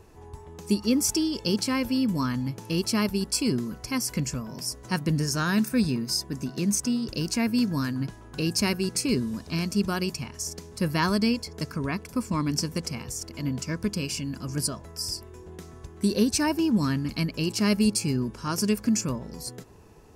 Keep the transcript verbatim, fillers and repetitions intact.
The Insti H I V one H I V two test controls have been designed for use with the Insti H I V one H I V two antibody test to validate the correct performance of the test and interpretation of results. The H I V one and H I V two positive controls